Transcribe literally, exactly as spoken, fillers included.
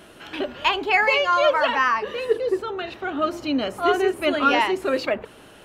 And carrying Thank all of our so, bags. Thank you so much for hosting us. This honestly, has been honestly yes. so much fun.